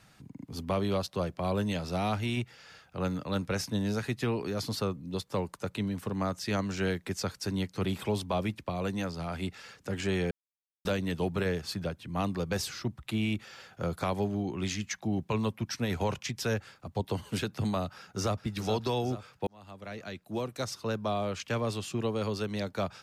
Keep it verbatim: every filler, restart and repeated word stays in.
zbaví vás to aj pálenia záhy, len, len presne nezachytil. Ja som sa dostal k takým informáciám, že keď sa chce niekto rýchlo zbaviť pálenia záhy, takže je údajne dobré si dať mandle bez šupky, kávovú lyžičku plnotučnej horčice a potom, že to má zapiť vodou. Pomáha vraj aj kôrka z chleba, šťava zo surového zemiaka,